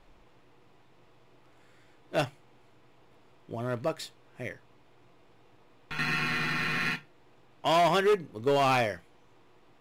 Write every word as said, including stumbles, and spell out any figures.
Ah, one hundred bucks higher. All one hundred, we'll go higher.